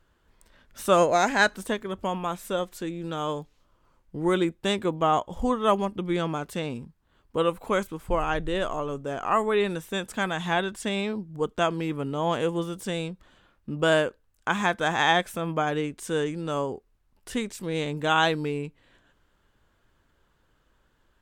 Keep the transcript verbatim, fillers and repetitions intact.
So I had to take it upon myself to, you know, really think about who did I want to be on my team. But of course, before I did all of that, I already in a sense kind of had a team without me even knowing it was a team. But I had to ask somebody to, you know, teach me and guide me